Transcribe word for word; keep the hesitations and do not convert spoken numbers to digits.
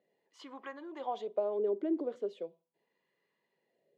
S'il vous plaît, ne nous dérangez pas, on est en pleine conversation.